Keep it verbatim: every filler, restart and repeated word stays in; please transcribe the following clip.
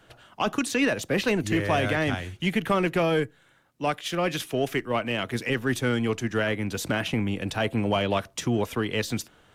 I could see that, especially in a two-player yeah, game. Okay. You could kind of go, like, should I just forfeit right now? Because every turn your two dragons are smashing me and taking away like two or three essence.